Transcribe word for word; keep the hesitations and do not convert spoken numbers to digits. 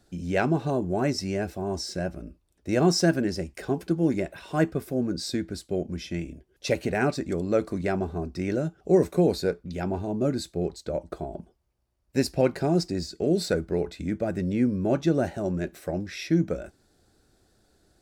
Yamaha Y Z F R seven. The R seven is a comfortable yet high-performance supersport machine. Check it out at your local Yamaha dealer or, of course, at yamaha motorsports dot com. This podcast is also brought to you by the new modular helmet from Schuberth.